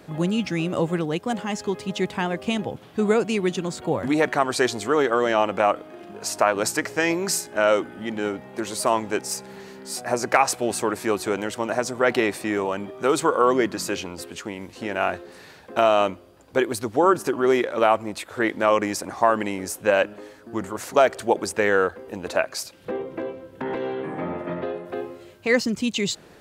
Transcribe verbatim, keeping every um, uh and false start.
When You Dream over to Lakeland High School teacher Tyler Campbell, who wrote the original score. We had conversations really early on about stylistic things. Uh, you know, there's a song that's has a gospel sort of feel to it, and there's one that has a reggae feel, and those were early decisions between he and I. Um, but it was the words that really allowed me to create melodies and harmonies that would reflect what was there in the text. Harrison teachers